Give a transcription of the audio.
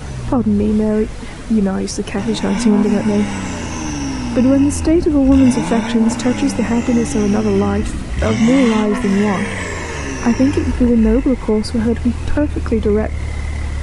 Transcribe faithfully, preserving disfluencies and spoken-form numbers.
Pardon me, Mary. You know I used to catty chance you wondering at me. But when the state of a woman's affections touches the happiness of another life, of more lives than one, I think it would be the nobler course for her to be perfectly direct